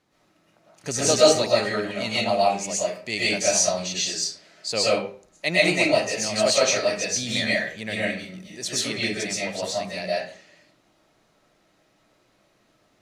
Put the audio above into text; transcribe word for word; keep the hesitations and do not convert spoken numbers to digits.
Because it, it does look like you're in, in a lot of these like big best-selling niches. So, so anything, anything like this, you know, a sweatshirt like this, be merry. You know what I mean? This would be a good example of something that